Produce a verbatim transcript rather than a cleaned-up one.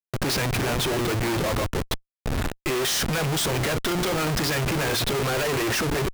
tizenkilenc óta gyűjt adatot. És nem huszonkettőtől, hanem tizenkilenctől már elég sok, egy